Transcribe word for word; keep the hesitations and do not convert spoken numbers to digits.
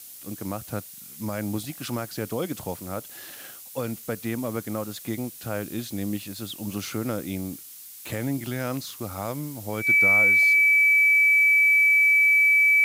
und gemacht hat, meinen Musikgeschmack sehr doll getroffen hat. Und bei dem aber genau das Gegenteil ist, nämlich ist es umso schöner, ihn kennengelernt zu haben. Heute da ist